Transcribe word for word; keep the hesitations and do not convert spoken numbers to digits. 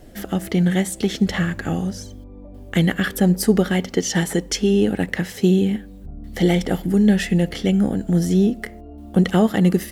auf den restlichen Tag aus. Eine achtsam zubereitete Tasse Tee oder Kaffee, vielleicht auch wunderschöne Klänge und Musik und auch eine